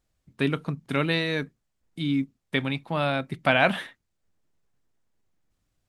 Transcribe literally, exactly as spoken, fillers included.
te los controles y te ponís como a disparar.